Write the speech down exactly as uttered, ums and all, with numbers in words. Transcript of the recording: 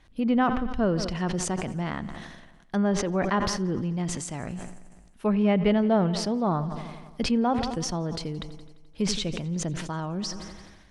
He did not propose to have a second man, unless it were absolutely necessary, for he had been alone so long that he loved the solitude, his chickens and flowers,